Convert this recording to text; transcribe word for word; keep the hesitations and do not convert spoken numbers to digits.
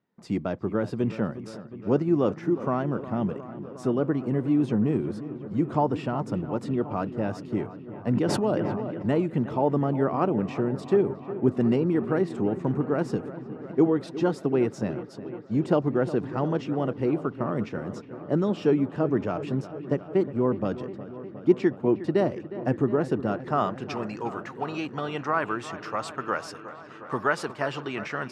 To you by Progressive Insurance. Whether you love true crime or comedy, celebrity interviews or news, you call the shots on what's in your podcast queue. And guess what? Now you can call them on your auto insurance too, with the Name Your Price tool from Progressive. It works just the way it sounds. You tell Progressive how much you want to pay for car insurance, and they'll show you coverage options that fit your budget. Get your quote today at Progressive dot com to join the over twenty-eight million drivers who trust Progressive. Progressive Casualty Insurance